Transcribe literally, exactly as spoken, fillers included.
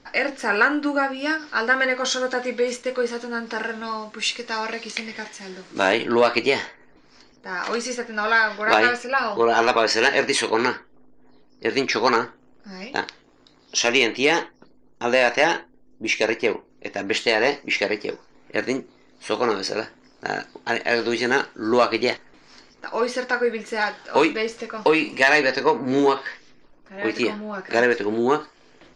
Ertza, landu gabia, aldameneko sorotatik behizteko izaten den terreno puxketa horrek izenek hartzea aldo? Bai, loak egia. Da, oiz izaten da, hola, gora bai, bezala? Bai, gora aldapa bezala, erdi sokona. Erdin txokona. Bai. Da, sari entia, alde batea, bizkarriteu. Eta besteare, bizkarriteu. Erdin sokona bezala. Da, erdu izena, loak egia. Da, oiz zertako ibiltzea, oiz behizteko? Oi, garaibeteko muak. Garaibeteko muak. Garaibeteko muak.